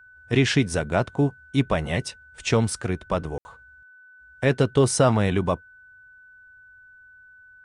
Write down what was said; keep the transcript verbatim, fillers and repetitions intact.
решить загадку и понять, в чем скрыт подвох. Это то самое любопытство,